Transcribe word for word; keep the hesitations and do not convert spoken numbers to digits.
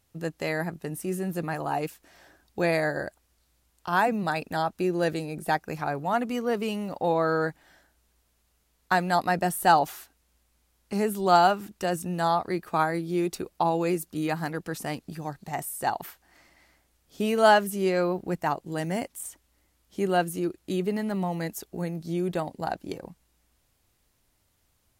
that there have been seasons in my life where I might not be living exactly how I want to be living, or I'm not my best self. His love does not require you to always be one hundred percent your best self. He loves you without limits. He loves you even in the moments when you don't love you.